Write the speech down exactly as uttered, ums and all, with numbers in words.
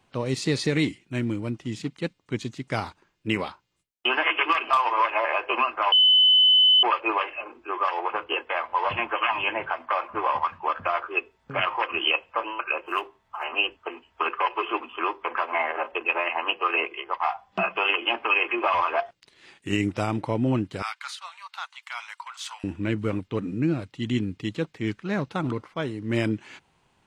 ต่อเอเชียเซรีในมื้อวันที่สิบเจ็ดพฤศจิกายนนี้ว่าอยู่ในจำนวนเก่าจำนวนเก่าพวกที่ไว้อยู่เก่าบ่ได้เปลี่ยนแปลงเพราะว่ายังกำลังอยู่ในขั้นตอนคือว่ามันกวดกาขึ้นแต่ความละเอียดต้องสรุปให้มีเป็นเปิดกองประชุมสรุปเป็นครั้งแรกแล้วเป็นจะได้ให้มีตัวเลขอีกครับตัวเลขยังตัวเลขคือเก่าแหละอิงตามข้อมูลจากกระทรวงโยธาธิการและขนส่งในเบื้องต้นเนื้อที่ดินที่จะถูกแล้วทางรถไฟแม่น